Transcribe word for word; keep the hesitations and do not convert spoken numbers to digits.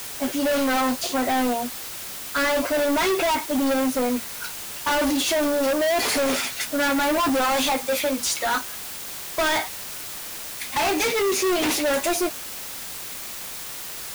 if you didn't know what I am. I'm putting Minecraft videos and I'll be showing you a little too. Around my mobile I have different stuff. But I have different series about this.